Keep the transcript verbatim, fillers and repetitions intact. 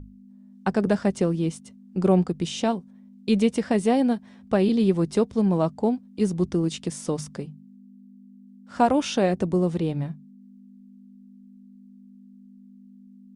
А когда хотел есть, громко пищал, и дети хозяина поили его теплым молоком из бутылочки с соской. Хорошее это было время.